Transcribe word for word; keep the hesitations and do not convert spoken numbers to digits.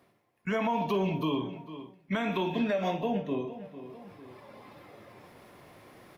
Lemon dondu. Mən dondum, lemon dondu.